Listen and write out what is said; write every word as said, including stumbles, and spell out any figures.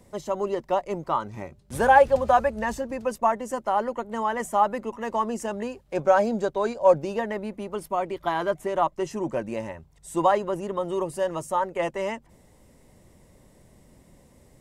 शमूलियत का इम्कान है। जराई के मुताबिक नेशनल पीपल्स पार्टी से ताल्लुक रखने वाले साबिक रुकने कौमी असेंबली इब्राहिम जतोई और दीगर ने भी पीपल्स पार्टी क़यादत से राब्ते शुरू कर दिए हैं। सूबाई वजीर मंजूर हुसैन वसान कहते हैं